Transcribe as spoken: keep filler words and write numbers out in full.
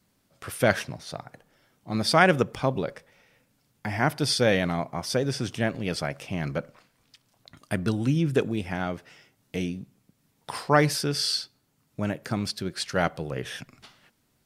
professional side. On the side of the public, I have to say, and I'll, I'll say this as gently as I can, but I believe that we have a crisis when it comes to extrapolation.